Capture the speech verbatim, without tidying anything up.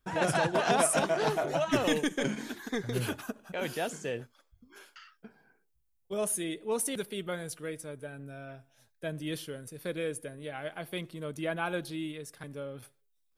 Whoa! Go, Justin. We'll see. We'll see if the fee burn is greater than uh, than the issuance. If it is, then yeah, I, I think you know the analogy is kind of